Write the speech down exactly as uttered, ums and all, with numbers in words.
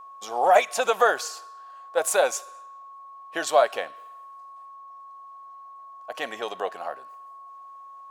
right to the verse that says, here's why I came. I came to heal the brokenhearted.